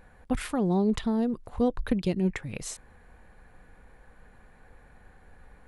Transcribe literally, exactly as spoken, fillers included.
but for a long time, Quilp could get no trace.